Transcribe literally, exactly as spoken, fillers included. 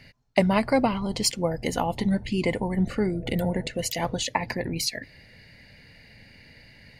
A microbiologist's work is often repeated or improved in order to establish accurate research.